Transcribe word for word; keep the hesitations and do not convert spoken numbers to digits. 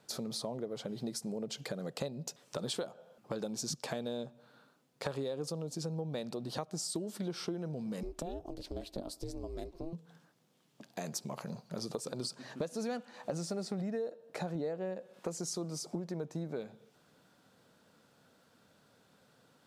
von einem Song, der wahrscheinlich nächsten Monat schon keiner mehr kennt, dann ist schwer. Weil dann ist es keine Karriere, sondern es ist ein Moment. Und ich hatte so viele schöne Momente und ich möchte aus diesen Momenten eins machen. Also das eine, weißt du, was ich meine? Also so eine solide Karriere, das ist so das Ultimative.